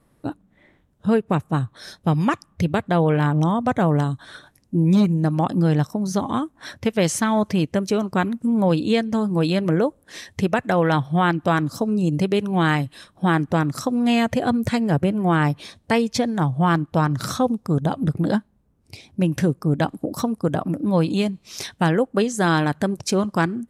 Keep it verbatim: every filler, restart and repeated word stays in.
hơi quạp vào. Và mắt thì bắt đầu là nó bắt đầu là nhìn là mọi người là không rõ. Thế về sau thì tâm trí con quán ngồi yên thôi, ngồi yên một lúc thì bắt đầu là hoàn toàn không nhìn thấy bên ngoài, hoàn toàn không nghe thấy âm thanh ở bên ngoài, tay chân là hoàn toàn không cử động được nữa. Mình thử cử động cũng không cử động nữa, ngồi yên. Và lúc bấy giờ là tâm trí con quán